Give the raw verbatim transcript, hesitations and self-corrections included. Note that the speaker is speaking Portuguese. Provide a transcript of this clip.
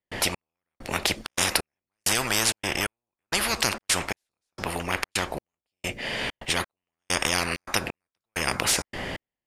aqui perto. Mas eu mesmo, eu nem vou tanto pra João Pessoa, eu vou mais pra Jacumã, porque Jacumã é a nata goiaba, sabe?